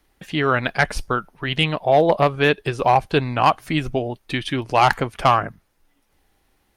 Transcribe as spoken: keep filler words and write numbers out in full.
If you're an expert, reading all of it is often not feasible due to lack of time.